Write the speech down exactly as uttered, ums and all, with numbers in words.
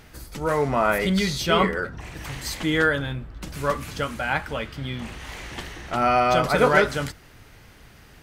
throw my Can you spear. jump, spear, and then throw, jump back? Like, can you uh, jump to I the right, know. jump